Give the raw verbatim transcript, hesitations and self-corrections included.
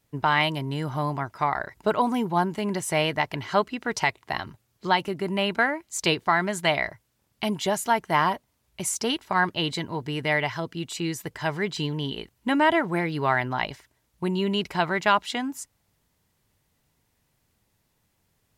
buying a new home or car, but only one thing to say that can help you protect them. Like a good neighbor, State Farm is there. And just like that, a State Farm agent will be there to help you choose the coverage you need, no matter where you are in life. When you need coverage options,